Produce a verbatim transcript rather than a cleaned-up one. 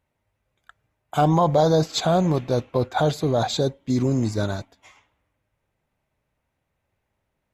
اما بعد از چند مدت با ترس و وحشت بیرون میزند